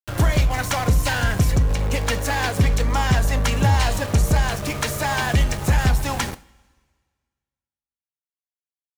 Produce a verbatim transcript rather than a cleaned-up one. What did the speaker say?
Pray when I saw the signs. Hypnotized, victimized, empty lies, emphasized, kicked aside in the time. Still